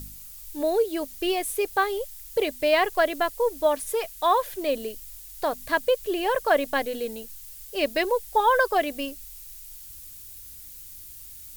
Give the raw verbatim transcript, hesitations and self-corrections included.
ମୁଁ U P S C ପାଇଁ prepare କରିବାକୁ ବର୍ଷେ ଅଫ୍ ନେଲି, ତଥାପି କ୍ଲିୟର୍ କରିପାରିଲିନି । ଏବେ ମୁଁ କ'ଣ କରିବି?